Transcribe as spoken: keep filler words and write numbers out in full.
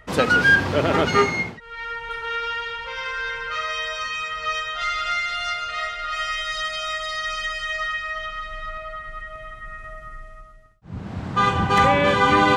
Texas.